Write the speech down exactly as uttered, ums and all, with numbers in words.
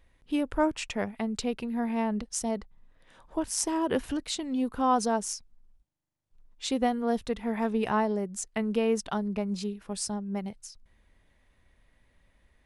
He approached her, and taking her hand, said, "What sad affliction you cause us!" She then lifted her heavy eyelids and gazed on Genji for some minutes.